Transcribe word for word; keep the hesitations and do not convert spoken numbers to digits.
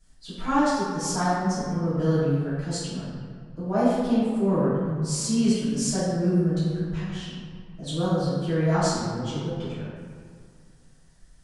Surprised at the silence and immobility of her customer, the wife came forward and was seized with a sudden movement of compassion, as well as of curiosity when she looked at her.